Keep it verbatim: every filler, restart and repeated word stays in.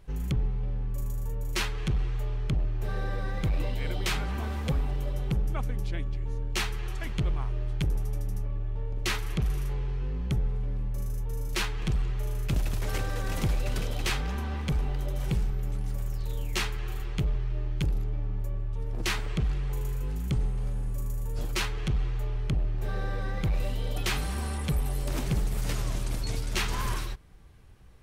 Enemy has much point. Nothing changes. Take them out.